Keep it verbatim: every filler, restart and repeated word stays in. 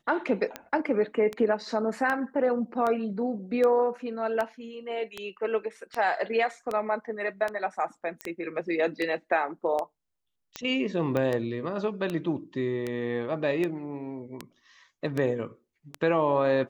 Anche, per- anche perché ti lasciano sempre un po' il dubbio fino alla fine di quello che... s- cioè riescono a mantenere bene la suspense i film sui viaggi nel tempo. Sì, sono belli, ma sono belli tutti. Vabbè, io, mm, è vero, però è